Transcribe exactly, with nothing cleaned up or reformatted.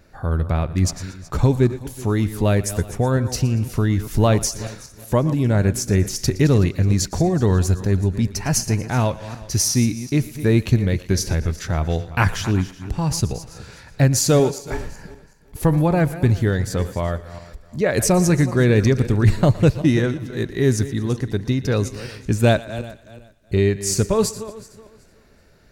heard about these COVID-free flights, the quarantine-free flights from the United States to Italy, and these corridors that they will be testing out to see if they can make this type of travel actually possible. And so, from what I've been hearing so far, yeah, it sounds like a great idea, but the reality of it is, if you look at the details, is that it's supposed to